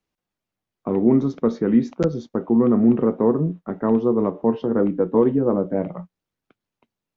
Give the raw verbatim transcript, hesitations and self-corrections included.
Alguns especialistes especulen amb un retorn a causa de la força gravitatòria de la Terra.